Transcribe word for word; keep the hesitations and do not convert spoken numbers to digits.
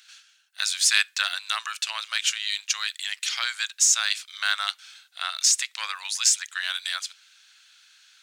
As we've said uh, a number of times, make sure you enjoy it in a COVID-safe manner. Uh, stick by the rules, listen to ground announcements.